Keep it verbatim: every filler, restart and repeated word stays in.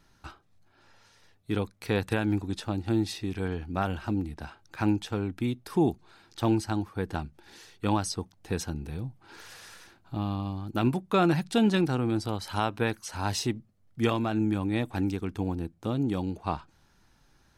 이렇게 대한민국이 처한 현실을 말합니다. 강철비 투 정상회담 영화 속 대사인데요. 어, 남북 간의 핵전쟁 다루면서 사백사십여만 명의 관객을 동원했던 영화